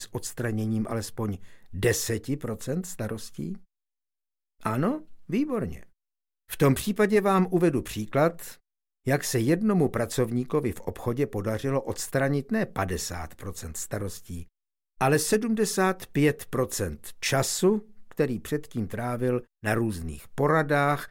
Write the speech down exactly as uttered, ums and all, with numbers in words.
s odstraněním alespoň deset procent starostí? Ano, výborně. V tom případě vám uvedu příklad, jak se jednomu pracovníkovi v obchodě podařilo odstranit ne padesát procent starostí, ale sedmdesát pět procent času, který předtím trávil na různých poradách